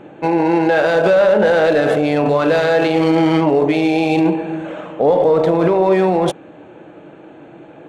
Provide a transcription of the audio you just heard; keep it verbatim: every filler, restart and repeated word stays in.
إن أبانا لفي ضلال مبين اقتلوا يوسف